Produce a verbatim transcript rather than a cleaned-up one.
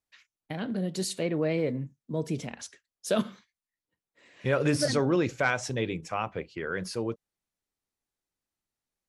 and I'm going to just fade away and multitask. So, you know, this is a really fascinating topic here. And so with